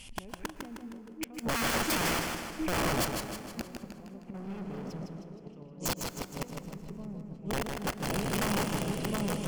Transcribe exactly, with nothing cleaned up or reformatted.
One of the neighbors was